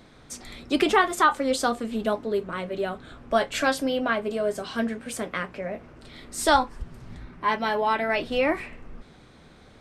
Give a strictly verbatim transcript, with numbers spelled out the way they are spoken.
You can try this out for yourself if you don't believe my video, but trust me, my video is one hundred percent accurate. So, I have my water right here.